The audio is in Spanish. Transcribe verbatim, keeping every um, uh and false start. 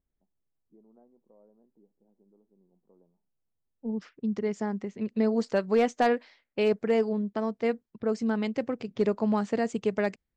Y en un año probablemente ya estés haciéndolo sin ningún problema. Uf, interesantes. m- Me gusta. Voy a estar eh, preguntándote próximamente porque quiero cómo hacer, así que para